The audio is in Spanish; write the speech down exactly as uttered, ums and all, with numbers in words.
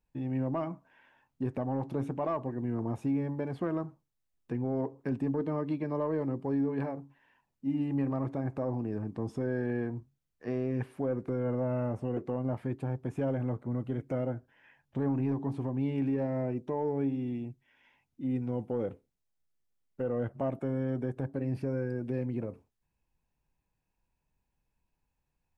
y mi mamá, y estamos los tres separados porque mi mamá sigue en Venezuela. Tengo el tiempo que tengo aquí que no la veo, no he podido viajar, y mi hermano está en Estados Unidos. Entonces es fuerte, de verdad, sobre todo en las fechas especiales en las que uno quiere estar reunido con su familia y todo, y, y no poder. Pero es parte de, de esta experiencia de, de emigrar.